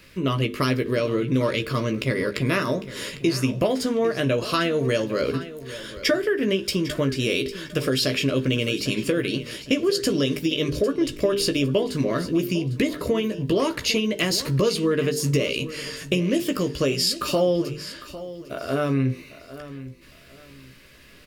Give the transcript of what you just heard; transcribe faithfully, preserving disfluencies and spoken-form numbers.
not a private railroad nor a common carrier canal, is the Baltimore and Ohio Railroad. Chartered in eighteen twenty-eight, the first section opening in eighteen thirty, it was to link the important port city of Baltimore with the Bitcoin blockchain-esque buzzword of its day, a mythical place called, um...